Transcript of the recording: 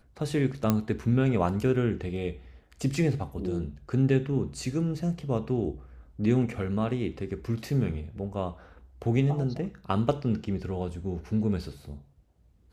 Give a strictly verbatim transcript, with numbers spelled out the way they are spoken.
사실 난 그때 분명히 완결을 되게 집중해서 봤거든. 음, 근데도 지금 생각해봐도 내용 결말이 되게 불투명해. 뭔가 보긴 맞아. 했는데 안 봤던 느낌이 들어가지고 궁금했었어.